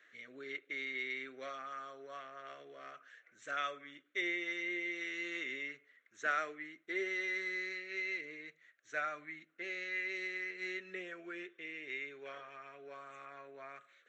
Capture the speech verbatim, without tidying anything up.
Ewe e wa wa wa zawi e zawi e zawi e newe e wa wa wa